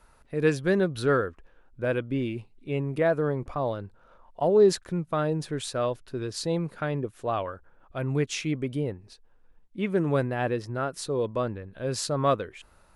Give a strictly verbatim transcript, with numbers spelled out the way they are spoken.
It has been observed that a bee, in gathering pollen, always confines herself to the same kind of flower on which she begins, even when that is not so abundant as some others.